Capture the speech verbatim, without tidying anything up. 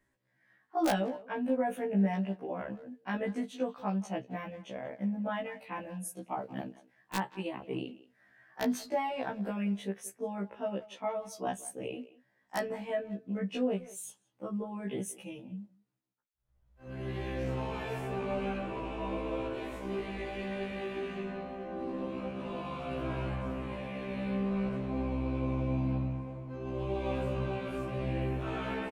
Hello, I'm the Reverend Amanda Bourne. I'm a digital content manager in the Minor Canons department at the Abbey. And today I'm going to explore poet Charles Wesley and the hymn, Rejoice, the Lord is King.